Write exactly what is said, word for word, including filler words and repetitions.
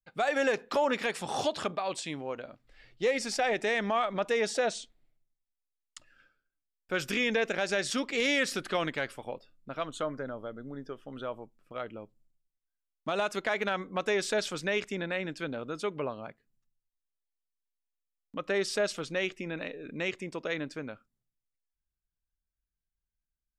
Wij willen het koninkrijk van God gebouwd zien worden. Jezus zei het hè, in Mattheüs zes. Vers drieëndertig. Hij zei, zoek eerst het koninkrijk van God. Daar gaan we het zo meteen over hebben. Ik moet niet voor mezelf op vooruit lopen. Maar laten we kijken naar Mattheüs zes, vers negentien en eenentwintig. Dat is ook belangrijk. Mattheüs zes, vers negentien, en negentien tot eenentwintig.